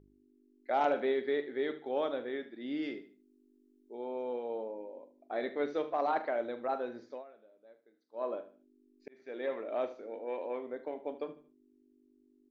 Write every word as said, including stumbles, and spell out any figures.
Cara, veio, veio, veio Conan, veio Dri. O... Aí ele começou a falar, cara, lembrar das histórias da, da época de escola. Não sei se você lembra. Nossa, o, o, o, né, contando.